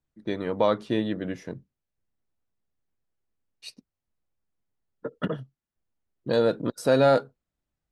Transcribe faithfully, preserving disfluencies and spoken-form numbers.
deniyor. Bakiye gibi düşün. İşte, evet mesela